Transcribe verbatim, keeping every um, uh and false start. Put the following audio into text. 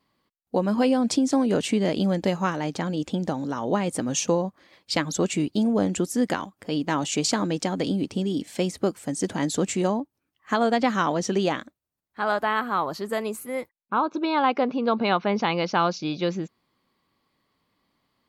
我们会用轻松有趣的英文对话来教你听懂老外怎么说。想索取英文逐字稿，可以到学校没教的英语听力 Facebook 粉丝团索取哦。Hello， 大家好，我是莉亚。Hello， 大家好，我是珍妮斯。好，这边要来跟听众朋友分享一个消息，就是